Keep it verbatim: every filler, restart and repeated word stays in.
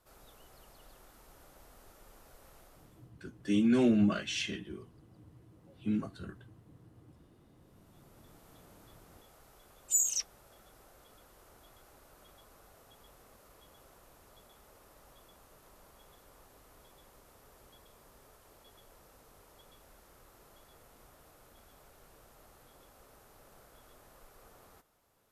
"That they know my schedule," he muttered.